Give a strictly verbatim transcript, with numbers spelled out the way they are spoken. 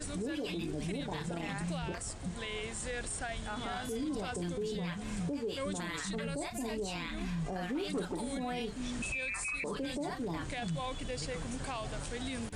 Look at ele queria muito clássico, blazer, sainha, muito clássico que eu tinha. Meu último vestido era super certinho, muito tudo. E eu desfiz o catwalk e deixei como cauda, foi lindo.